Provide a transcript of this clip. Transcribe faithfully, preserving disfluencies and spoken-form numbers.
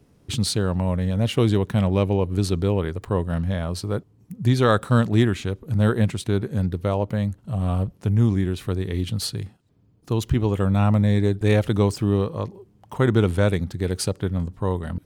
ceremony, and that shows you what kind of level of visibility the program has. So that these are our current leadership, and they're interested in developing uh, the new leaders for the agency. Those people that are nominated, they have to go through a, a, quite a bit of vetting to get accepted into the program.